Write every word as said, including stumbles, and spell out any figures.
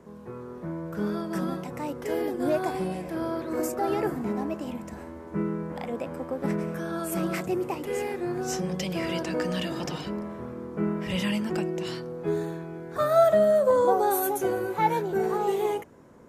この高い塔の上から星の夜を眺めていると、まるでここが最果てみたいでしょ。その手に触れたくなるほど触れられなかった。もうすぐ春に帰る。